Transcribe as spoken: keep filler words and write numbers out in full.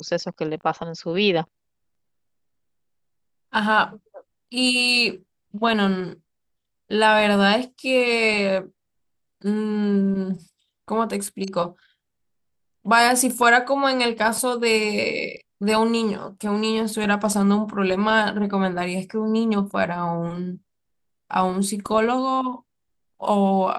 sucesos que le pasan en su vida. Ajá. Y bueno, n- la verdad es que, mm, ¿cómo te explico? Vaya, si fuera como en el caso de, de un niño, que un niño estuviera pasando un problema, ¿recomendarías que un niño fuera a un, a un psicólogo o